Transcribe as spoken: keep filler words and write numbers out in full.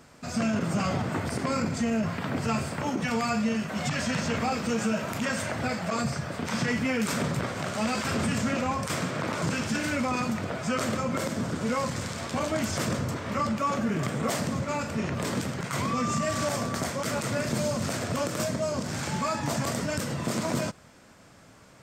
za wsparcie, za współdziałanie i cieszę się bardzo, że jest tak Was dzisiaj wielu. A na ten przyszły rok życzymy Wam, żeby to był rok pomyślny, rok dobry, rok bogaty, nośnego, bogatego, dobrego dwa tysiące